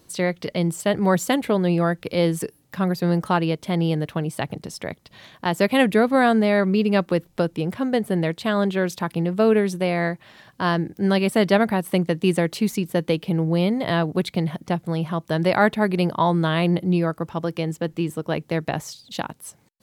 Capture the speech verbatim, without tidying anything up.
district in more central New York is Congresswoman Claudia Tenney in the twenty-second district. Uh, so I kind of drove around there, meeting up with both the incumbents and their challengers, talking to voters there. Um, and like I said, Democrats think that these are two seats that they can win, uh, which can definitely help them. They are targeting all nine New York Republicans, but these look like their best shots.